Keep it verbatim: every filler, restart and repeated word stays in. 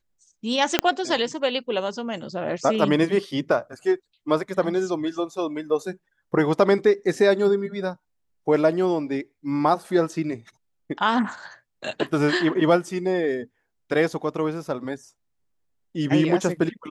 ¿Y hace cuánto salió esa película, más o menos? A ver Ta- si. También es viejita. Es que más de que también es de dos mil once a dos mil doce, porque justamente ese año de mi vida fue el año donde más fui al cine. Ah, Entonces i- iba al cine tres o cuatro veces al mes y vi ay, muchas hace. películas.